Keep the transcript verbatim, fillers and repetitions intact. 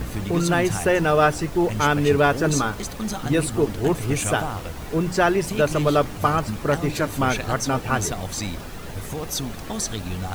उन्नाइस सय नवासी को आम निर्वाचनमा यसको भोट हिस्सा उन्चालिस दशमलव पाँच प्रतिशतमा घट्न थाल्यो।